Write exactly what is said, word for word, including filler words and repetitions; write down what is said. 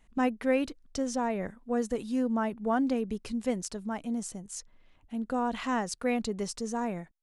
My great desire was that you might one day be convinced of my innocence, and God has granted this desire.